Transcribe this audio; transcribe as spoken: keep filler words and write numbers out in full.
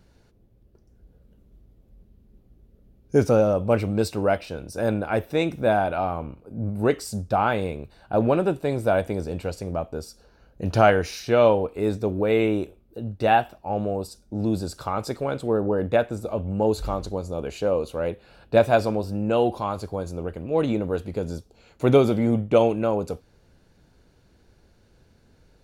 There's a bunch of misdirections. And I think that um, Rick's dying, uh, one of the things that I think is interesting about this entire show is the way death almost loses consequence, where, where death is of most consequence in other shows, right? Death has almost no consequence in the Rick and Morty universe because, it's, for those of you who don't know, it's a